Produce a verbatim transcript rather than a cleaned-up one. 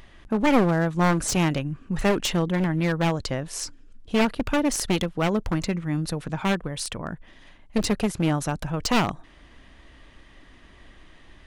A widower of long standing, without children or near relatives, he occupied a suite of well-appointed rooms over the hardware store, and took his meals at the hotel.